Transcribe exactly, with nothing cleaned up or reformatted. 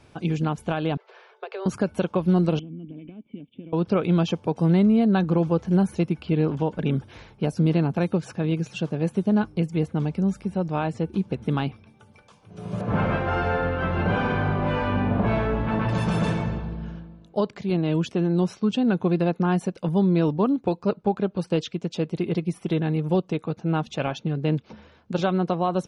Južna Австралија. Македонска црковно-државна делегација вчера утро имаше поклонение на гробот на Свети Кирил во Рим. Јас сум Ирена Трајковска, вие ги слушате вестите на Ес Би Ес на македонски за дваесет и пети мај. Откриен е уште еден нов случај на ковид деветнаесет во Мелбурн покрај постечките четири регистрирани во текот на вчерашниот ден. Државната влада